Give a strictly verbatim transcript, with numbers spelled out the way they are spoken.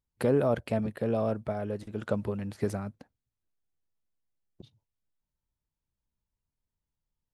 कल और केमिकल और बायोलॉजिकल कंपोनेंट्स के साथ।